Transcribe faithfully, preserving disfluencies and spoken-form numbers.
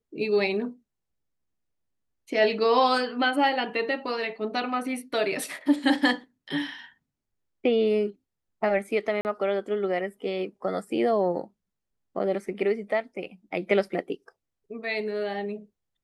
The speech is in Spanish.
Y bueno, si algo más adelante te podré contar más historias. Sí, a ver si yo también me acuerdo de otros lugares que he conocido o, o de los que quiero visitarte. Ahí te los platico. Bueno, Dani.